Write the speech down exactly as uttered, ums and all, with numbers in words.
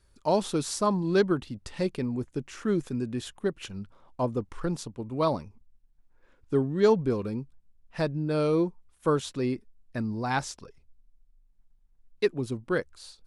Also, some liberty taken with the truth in the description of the principal dwelling. The real building had no firstly and lastly. It was of bricks.